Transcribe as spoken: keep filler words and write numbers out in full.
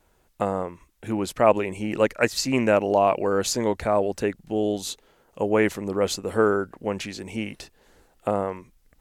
um, who was probably in heat. Like I've seen that a lot where a single cow will take bulls away from the rest of the herd when she's in heat. Um,